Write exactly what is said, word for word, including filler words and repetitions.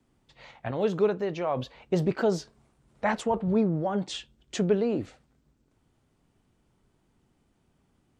and always good at their jobs is because that's what we want to believe.